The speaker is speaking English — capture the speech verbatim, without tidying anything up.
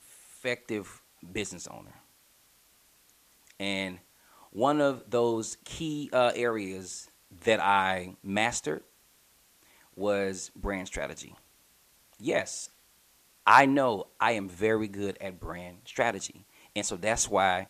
effective business owner. And one of those key uh, areas that I mastered was brand strategy. Yes, I know I am very good at brand strategy. And so that's why